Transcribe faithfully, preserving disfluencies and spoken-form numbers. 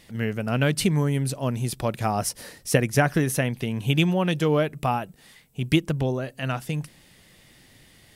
move. And I know Tim Williams on his podcast said exactly the same thing. He didn't want to do it, but he bit the bullet. And I think